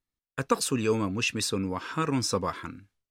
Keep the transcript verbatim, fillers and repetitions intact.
الطقس اليوم مشمس وحار صباحا.